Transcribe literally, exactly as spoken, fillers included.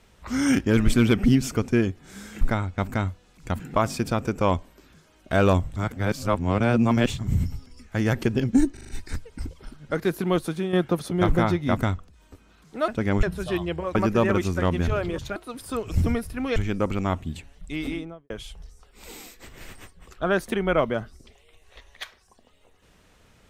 Ja już myślałem, że piwsko, ty. Kawka, kawka, kawka. Patrzcie, czaty, to. Elo. Moreno myśl. A jakie dymy? Jak ty możesz codziennie, to w sumie kawka, będzie git. Kawka. No, tak, ja muszę codziennie, bo będzie dobre, co zrobię. Nie wziąłem jeszcze, to w sumie streamuję. Muszę się dobrze napić. I, i no wiesz. Ale streamy robię.